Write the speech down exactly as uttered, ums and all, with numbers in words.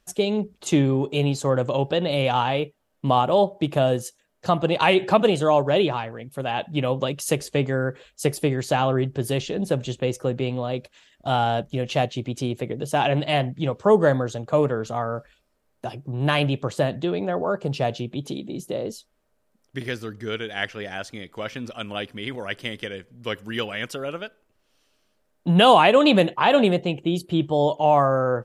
asking to any sort of open A I model, because company I companies are already hiring for that, you know, like six figure, six figure salaried positions of just basically being like, uh, you know, ChatGPT figured this out. And, and, you know, programmers and coders are like ninety percent doing their work in ChatGPT these days. Because they're good at actually asking it questions, unlike me, where I can't get a like real answer out of it. No, I don't even, I don't even think these people are